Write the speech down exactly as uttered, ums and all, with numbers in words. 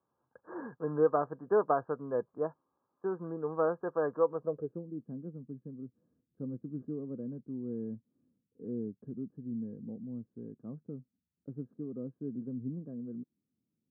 Men mere bare, fordi det var bare sådan, at ja, det var sådan min umiddelbart også derfor, jeg har gjort mig sådan nogle personlige tanker, som for eksempel, Thomas, du beskriver, hvordan at du øh, øh, kørte ud til din øh, mormors øh, gravsted, og så beskriver du også øh, lidt om hende en gang imellem.